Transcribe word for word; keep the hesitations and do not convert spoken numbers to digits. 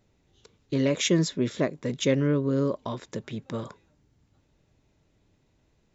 elections reflect the general will of the people